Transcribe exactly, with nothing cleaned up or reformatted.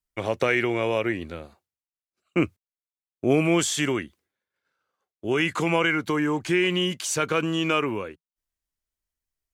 旗色が悪いな。ふん、面白い。追い込まれると余計に意気盛んになるわい。